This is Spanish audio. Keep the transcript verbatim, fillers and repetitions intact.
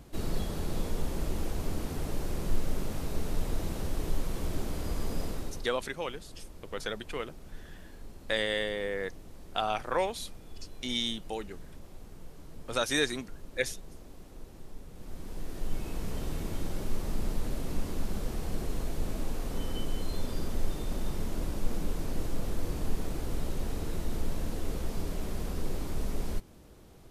Lleva frijoles, lo cual será habichuela, eh, arroz y pollo. O sea, así de simple. Es,